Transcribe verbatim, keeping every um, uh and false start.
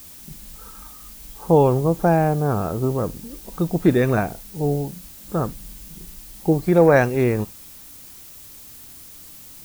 โหมันก็แฟนอ่ะคือแบบคือกูผิดเองแหละกูแบบกูขี้ระแวงเอง